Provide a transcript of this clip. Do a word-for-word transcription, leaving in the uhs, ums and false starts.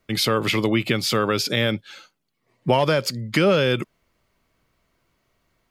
service or the weekend service. And while that's good,